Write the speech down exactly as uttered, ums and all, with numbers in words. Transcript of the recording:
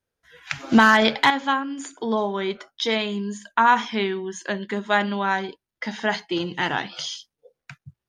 Mae Evans, Lloyd, James a Hughes yn gyfenwau cyffredin eraill.